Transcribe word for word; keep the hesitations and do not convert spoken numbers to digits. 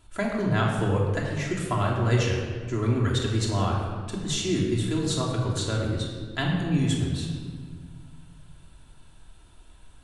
Franklin now thought that he should find leisure during the rest of his life to pursue his philosophical studies and amusements.